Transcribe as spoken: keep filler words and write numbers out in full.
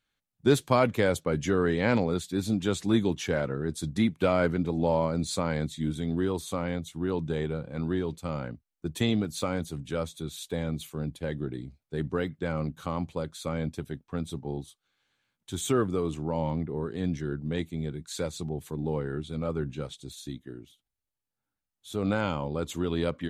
This podcast by Jury Analyst isn't just legal chatter. It's a deep dive into law and science using real science, real data, and real time. The team at Science of Justice stands for integrity. They break down complex scientific principles to serve those wronged or injured, making it accessible for lawyers and other justice seekers. So now, let's really up your